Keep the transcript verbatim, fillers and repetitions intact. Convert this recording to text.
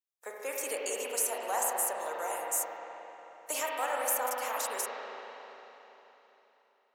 for fifty to eighty percent less than similar brands. They have buttery soft cashmeres